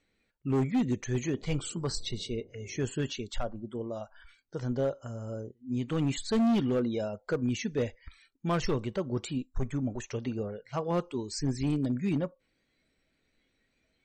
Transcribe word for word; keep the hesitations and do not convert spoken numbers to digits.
鲁豫的追剧听苏巴斯切切学术切差的多了，这他的呃你多你生意罗里啊，个你去呗，马上给他国体破旧嘛，我说的个，他话都甚至那豫呢。